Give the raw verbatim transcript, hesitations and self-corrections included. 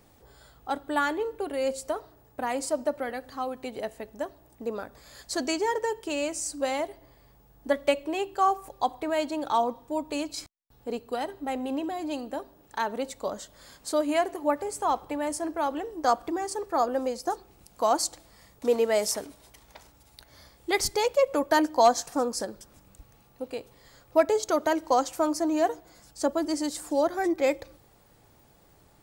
or planning to raise the price of the product, how it is affect the demand. So, these are the case where the technique of optimizing output is required by minimizing the average cost. So, here the, what is the optimization problem? The optimization problem is the cost minimization. Let us take a total cost function. Okay. What is total cost function here? Suppose this is four hundred